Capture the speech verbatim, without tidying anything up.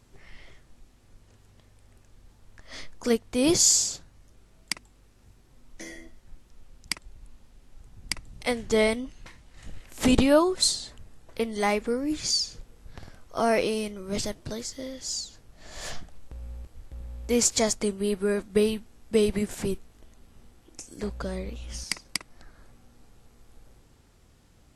Click this, and then videos in libraries or in recent places. This is Justin Bieber ba baby feet. Look at this.